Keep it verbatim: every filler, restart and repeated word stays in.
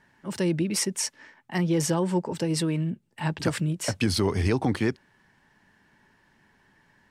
Of dat je babysit en jij zelf ook, of dat je zo een hebt ja, of niet. Heb je zo heel concreet